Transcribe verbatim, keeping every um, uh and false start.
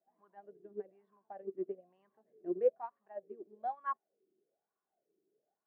mudando do jornalismo para o entretenimento. É o Make Off Brasil, mão na